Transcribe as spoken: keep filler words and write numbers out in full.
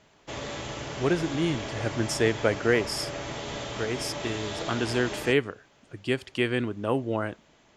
What does it mean to have been saved by grace? Grace is undeserved favor, a gift given with no warrant,